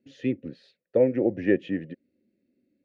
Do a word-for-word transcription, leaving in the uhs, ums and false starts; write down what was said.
simples, tão objetivo de